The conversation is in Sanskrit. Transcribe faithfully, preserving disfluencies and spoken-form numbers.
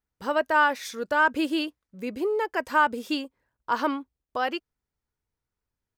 भवता श्रुताभिः विभिन्नकथाभिः अहं परिक्षुब्धः अस्मि।